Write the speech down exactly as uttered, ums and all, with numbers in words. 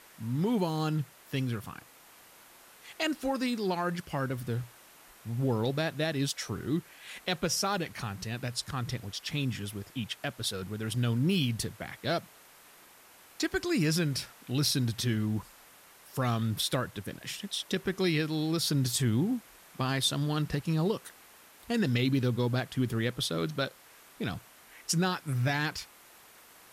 move on, things are fine. And for the large part of the world, that that is true. Episodic content, that's content which changes with each episode, where there's no need to back up, typically isn't listened to from start to finish. It's typically listened to by someone taking a look. And then maybe they'll go back two or three episodes, but, you know, it's not that